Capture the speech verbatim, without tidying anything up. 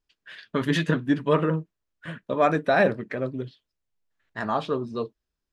مفيش تبديل بره. طبعا انت عارف الكلام ده. احنا عشرة بالظبط.